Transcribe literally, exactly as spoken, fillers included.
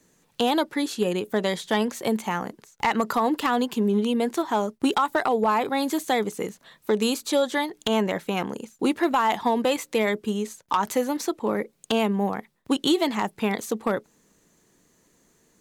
and appreciated for their strengths and talents. At Macomb County Community Mental Health, we offer a wide range of services for these children and their families. We provide home-based therapies, autism support, and more. We even have parent support.